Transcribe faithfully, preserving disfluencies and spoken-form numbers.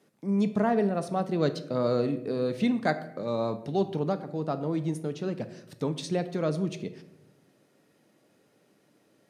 неправильно рассматривать э, э, фильм как э, плод труда какого-то одного единственного человека, в том числе актера озвучки.